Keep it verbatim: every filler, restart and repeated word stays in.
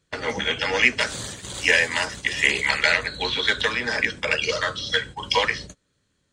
Nuevo León, Tamaulipas, y además que se mandaron recursos extraordinarios para ayudar a los agricultores.